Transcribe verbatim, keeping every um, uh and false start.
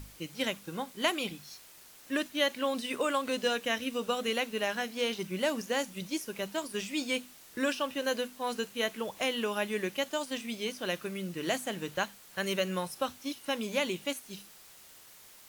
c'est directement la mairie. Le triathlon du Haut-Languedoc arrive au bord des lacs de la Raviège et du Laouzas du dix au quatorze juillet. Le championnat de France de triathlon L aura lieu le quatorze juillet sur la commune de La Salvetat, un événement sportif, familial et festif.